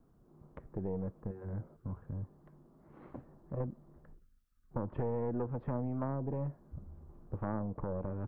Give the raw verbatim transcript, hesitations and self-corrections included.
Che te devi mettere, ok. E, no, cioè, lo faceva mia madre, lo fa ancora,